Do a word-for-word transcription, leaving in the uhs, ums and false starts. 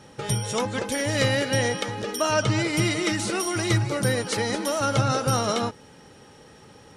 શોક ઠેરે બાજી સુવળી પડે છે મારા રામ.